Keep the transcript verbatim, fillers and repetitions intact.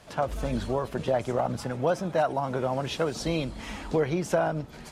tough things were for Jackie Robinson. It wasn't that long ago. I want to show a scene where he's um,